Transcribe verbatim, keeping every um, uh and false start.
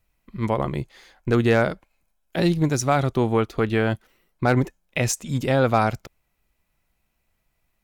valami. De ugye egyébként ez várható volt, hogy mármint ezt így elvárt